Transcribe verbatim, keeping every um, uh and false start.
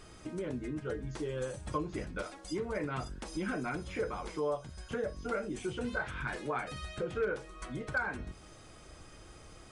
面临着一些风险的，因为呢，你很难确保说，虽虽然你是身在海外，可是一旦